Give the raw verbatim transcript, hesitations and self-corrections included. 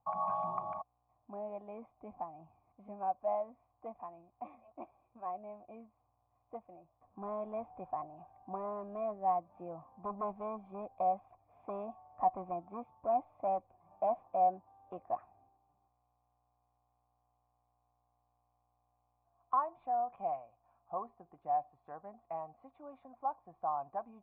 Muévele Stephanie. Je m'appelle Stephanie. My name is Stephanie. Muévele Stephanie. Moi radio W G S C quatre-vingt-dix point sept F M Écra. I'm Cheryl Kay, host of the Jazz Disturbance and Situation Fluxus on W